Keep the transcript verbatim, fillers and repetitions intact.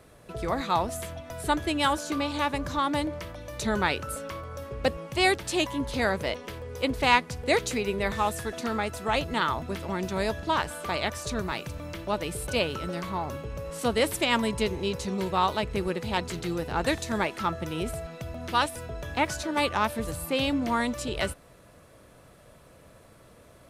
like your house. Something else you may have in common? Termites. But they're taking care of it. In fact, they're treating their house for termites right now with Orange Oil Plus by X-Termite while they stay in their home. So this family didn't need to move out like they would have had to do with other termite companies. Plus, X-Termite offers the same warranty as